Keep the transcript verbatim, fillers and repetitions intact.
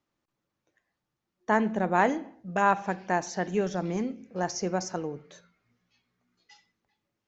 Tant treball va afectar seriosament la seva salut.